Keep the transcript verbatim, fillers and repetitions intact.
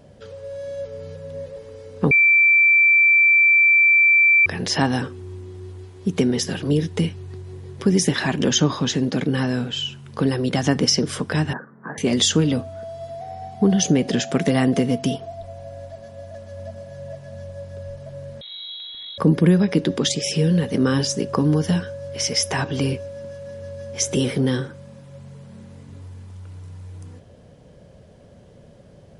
Cansada y temes dormirte, puedes dejar los ojos entornados con la mirada desenfocada hacia el suelo, unos metros por delante de ti. Comprueba que tu posición, además de cómoda, es estable, es digna.